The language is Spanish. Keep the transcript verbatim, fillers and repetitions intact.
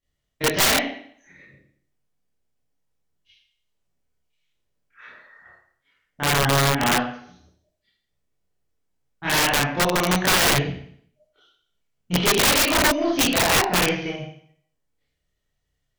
¿Cachai? Ah, no. Ah, tampoco, nunca la vi. Y que tiene como música, parece.